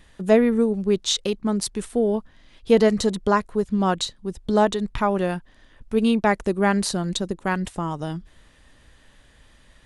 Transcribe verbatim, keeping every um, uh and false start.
the very room which, eight months before, he had entered black with mud, with blood and powder, bringing back the grandson to the grandfather.